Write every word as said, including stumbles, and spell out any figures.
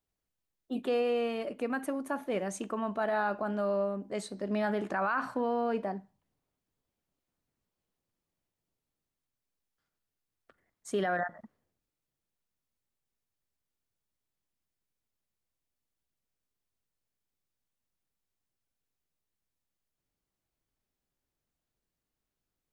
¿Y qué, qué más te gusta hacer? Así como para cuando eso, terminas del trabajo y tal. Sí, la verdad.